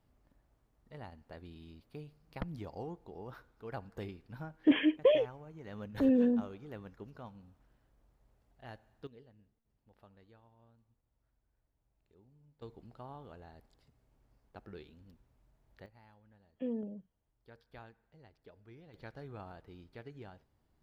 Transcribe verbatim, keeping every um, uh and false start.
Đấy là tại vì cái cám dỗ của của đồng tiền nó, nó cao quá, với lại mình ừ. ừ với lại mình cũng còn à, tôi nghĩ là một phần là do kiểu tôi cũng có gọi là tập luyện thể thao nên là ừ. cho cho ấy là trộm vía là cho tới giờ thì cho tới giờ